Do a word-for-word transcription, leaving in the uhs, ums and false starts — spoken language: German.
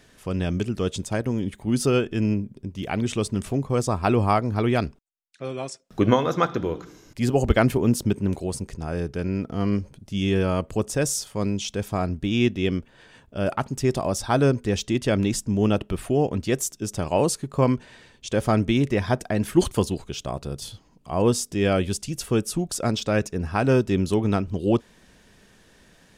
von der Mitteldeutschen Zeitung. Ich grüße in die angeschlossenen Funkhäuser. Hallo Hagen, hallo Jan. Hallo Lars. Guten Morgen aus Magdeburg. Diese Woche begann für uns mit einem großen Knall, denn ähm, der Prozess von Stefan B., dem äh, Attentäter aus Halle, der steht ja im nächsten Monat bevor und jetzt ist herausgekommen, Stefan B., der hat einen Fluchtversuch gestartet aus der Justizvollzugsanstalt in Halle, dem sogenannten Rot.